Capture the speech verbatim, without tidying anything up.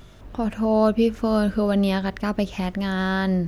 ขอโทษพี่เฟิร์นคือวันนี้กัดก้าวไปแคสงาน